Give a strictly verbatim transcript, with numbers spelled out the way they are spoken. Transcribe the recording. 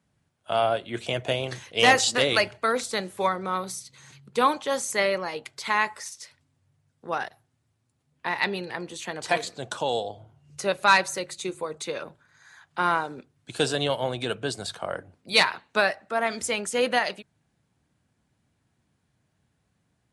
uh, your campaign and That's stay. The, like, first and foremost, don't just say, like, text what? I, I mean, I'm just trying to text Nicole to five six two four two. Um, because then you'll only get a business card. Yeah, but but I'm saying say that if you